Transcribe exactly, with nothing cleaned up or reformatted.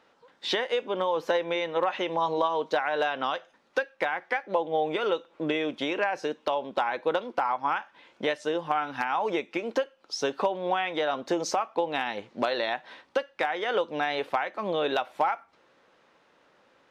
Sheikh Ibn Uthaymin rahimahullah ta'ala nói, tất cả các bộ nguồn giáo lực đều chỉ ra sự tồn tại của đấng tạo hóa và sự hoàn hảo về kiến thức, sự khôn ngoan và lòng thương xót của Ngài. Bởi lẽ tất cả giáo luật này phải có người lập pháp.